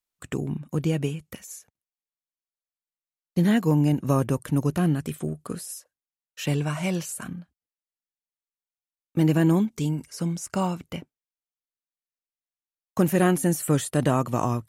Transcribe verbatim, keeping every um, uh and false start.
sjukdom och diabetes. Den här gången var dock något annat i fokus, själva hälsan. Men det var någonting som skavde. Konferensens första dag var